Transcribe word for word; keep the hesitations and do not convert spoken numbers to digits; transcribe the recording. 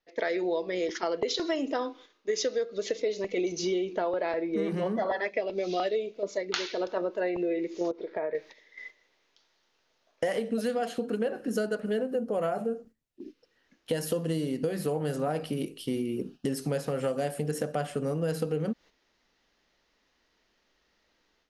traiu o homem, ele fala, deixa eu ver então, deixa eu ver o que você fez naquele dia e tal horário. E aí uhum. volta lá naquela memória e consegue ver que ela estava traindo ele com outro cara. É, inclusive, eu acho que o primeiro episódio da primeira temporada, que é sobre dois homens lá, que, que eles começam a jogar e findam se apaixonando, é sobre a mesma